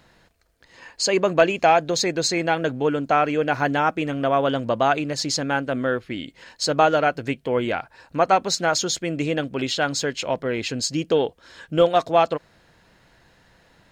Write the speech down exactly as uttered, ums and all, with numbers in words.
Sa ibang balita, dose-dose na ang nagboluntaryo na hanapin ang nawawalang babae na si Samantha Murphy sa Ballarat, Victoria, matapos na suspindihin ng pulisya ang search operations dito. Noong Akwatro